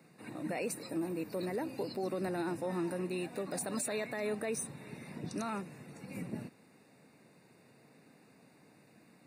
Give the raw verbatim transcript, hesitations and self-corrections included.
Oh, guys, hanggang dito na lang. Puro na lang ako hanggang dito. Basta masaya tayo guys. No?